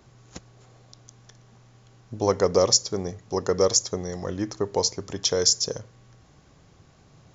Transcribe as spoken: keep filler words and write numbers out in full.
благодарственный благодарственные молитвы после причастия